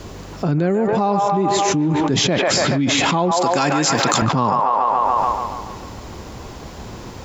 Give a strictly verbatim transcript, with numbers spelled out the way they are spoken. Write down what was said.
A narrow path leads through the shacks which house the guardians of the compound.